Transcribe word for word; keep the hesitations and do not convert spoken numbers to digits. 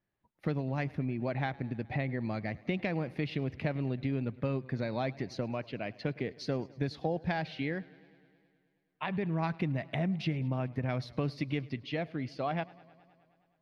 For the life of me, what happened to the Panger mug? I think I went fishing with Kevin Ledoux in the boat because I liked it so much and I took it. So this whole past year, I've been rocking the M J mug that I was supposed to give to Jeffrey, so I have